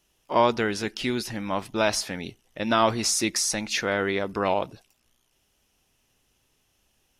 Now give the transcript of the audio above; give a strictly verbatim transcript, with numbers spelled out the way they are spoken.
Others accused him of blasphemy, and now he seeks sanctuary abroad.